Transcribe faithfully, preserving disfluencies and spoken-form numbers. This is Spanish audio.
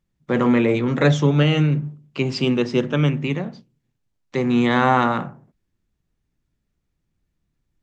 pero me leí un resumen que sin decirte mentiras tenía